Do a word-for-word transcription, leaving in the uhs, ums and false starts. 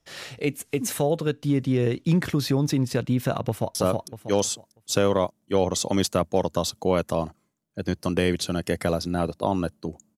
Jetzt, jetzt fordert die, die Inklusionsinitiative aber vor, vor, vor, jos seura johdossa omistajaportaassa koetaan, että nyt on Davidson ja Kekäläisen näytöt annettu,